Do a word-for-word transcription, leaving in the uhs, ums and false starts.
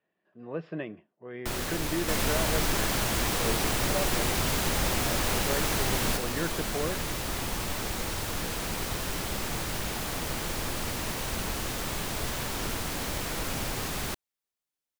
and listening. We, we couldn't do this without listening. So we're grateful for your support.